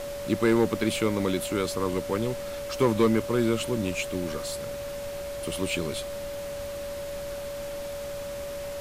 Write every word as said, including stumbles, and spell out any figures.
И по его потрясенному лицу я сразу понял, что в доме произошло нечто ужасное. Что случилось?